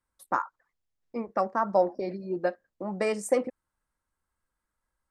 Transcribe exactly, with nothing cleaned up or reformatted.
Tá. Então tá bom, querida. Um beijo sempre.